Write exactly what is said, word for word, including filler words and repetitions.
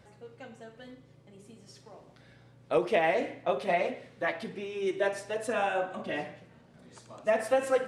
His book comes open and he sees a scroll. Okay, okay. That could be, that's, that's, uh, okay. That's, that's like